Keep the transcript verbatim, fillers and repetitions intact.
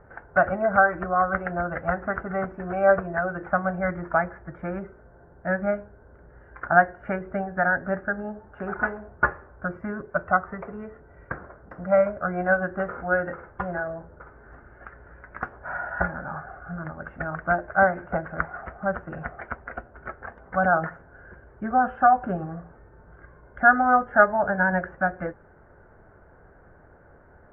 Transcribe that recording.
But in your heart, you already know the answer to this. You may already know that someone here just likes to chase. Okay? I like to chase things that aren't good for me. Chasing, pursuit of toxicities. Okay? Or you know that this would, you know, I don't know. I don't know what you know. But, alright, Cancer. Let's see. What else? You go shocking. Turmoil, trouble, and unexpected.